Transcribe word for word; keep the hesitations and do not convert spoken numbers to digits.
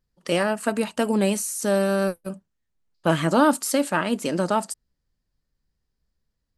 بتاع فبيحتاجوا ناس. آه، فهتعرف تسافر عادي، انت هتعرف